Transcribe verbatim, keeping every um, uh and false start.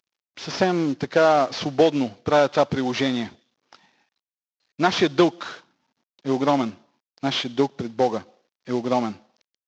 съвсем така свободно правя това приложение. Нашият дълг е огромен. Нашият дълг пред Бога е огромен.